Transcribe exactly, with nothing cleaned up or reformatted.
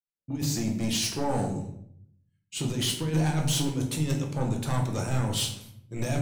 with thee, be strong. So they spread Absalom a tent upon the top of the house, and